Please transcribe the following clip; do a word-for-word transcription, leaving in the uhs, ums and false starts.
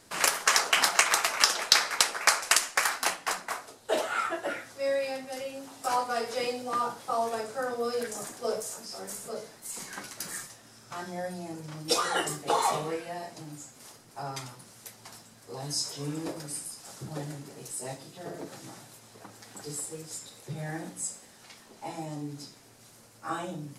Mary Ann Betty, followed by Jane Locke, followed by Colonel William Look. I'm sorry, look. I'm Mary Ann from Victoria, and uh, last June was appointed executor of my deceased parents, and I am